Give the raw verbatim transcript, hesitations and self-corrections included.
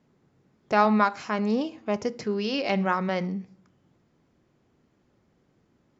Dal Makhani Ratatouille and Ramen